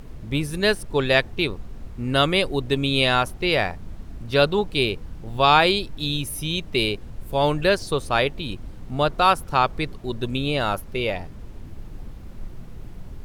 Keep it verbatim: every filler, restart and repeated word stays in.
Business collective नमें उद्यमियें आस्तै ऐ, जदूं के वाई ई सी ते फाउंडर्स सोसाइटी मता स्थापित उद्यमियें आस्तै ऐ।